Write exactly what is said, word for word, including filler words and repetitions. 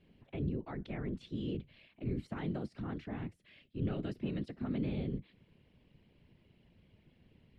and you are guaranteed, and you've signed those contracts, you know those payments are coming in,